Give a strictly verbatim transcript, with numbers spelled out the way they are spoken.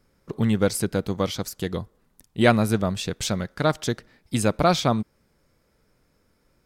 Uniwersytetu Warszawskiego. Ja nazywam się Przemek Krawczyk i zapraszam